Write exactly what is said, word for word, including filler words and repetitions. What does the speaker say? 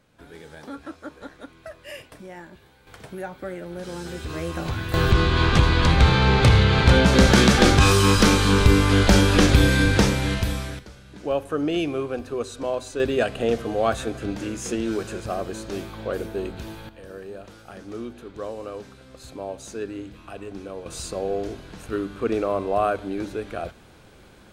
The big event that happened there. Yeah, we operate a little under the radar. Well, for me, moving to a small city, I came from Washington, D C, which is obviously quite a big area. I moved to Roanoke, a small city. I didn't know a soul. Through putting on live music, I